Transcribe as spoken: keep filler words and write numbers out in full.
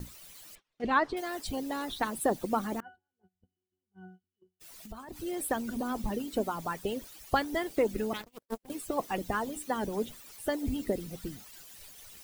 રાજ્યના છેલ્લા શાસક મહારાજ ભારતીય સંઘમાં ભળી જવા માટે પંદર ફેબ્રુઆરી ઓગણીસો અડતાલીસ ના રોજ સંધિ કરી હતી.